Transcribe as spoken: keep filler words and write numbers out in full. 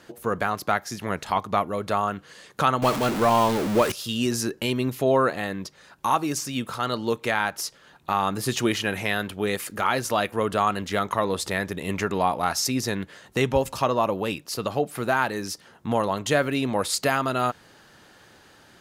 for a bounce back season. We're going to talk about Rodon, kind of what went wrong, what he is aiming for, and obviously you kind of look at Um, the situation at hand with guys like Rodon and Giancarlo Stanton injured a lot last season. They both cut a lot of weight. So the hope for that is more longevity, more stamina.